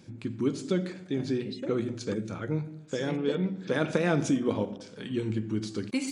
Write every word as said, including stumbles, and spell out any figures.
Geburtstag, den Sie, glaube ich, in zwei Tagen feiern werden. Feiern, feiern Sie überhaupt Ihren Geburtstag? Bis